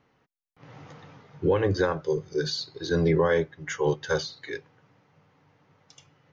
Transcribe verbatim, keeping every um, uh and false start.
One example of this is in the riot control test kit.